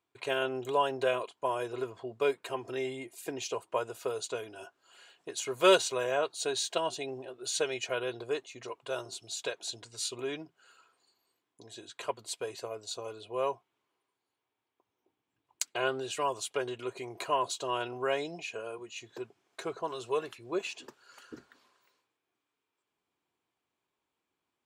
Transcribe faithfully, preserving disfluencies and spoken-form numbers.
can lined out by the Liverpool Boat Company, finished off by the first owner. It's reverse layout, so starting at the semi-trad end of it, you drop down some steps into the saloon. There's cupboard space either side as well. And this rather splendid looking cast iron range, uh, which you could cook on as well if you wished.